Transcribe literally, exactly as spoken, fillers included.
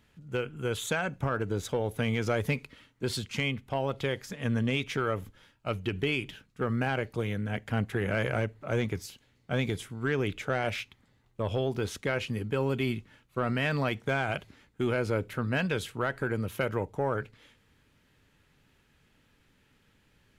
The the sad part of this whole thing is I think this has changed politics and the nature of, of debate dramatically in that country. I, I I think it's I think it's really trashed the whole discussion. The ability for a man like that, who has a tremendous record in the federal court,